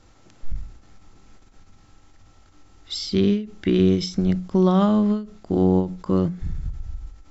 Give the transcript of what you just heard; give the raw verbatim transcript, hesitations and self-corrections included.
все песни клавы коки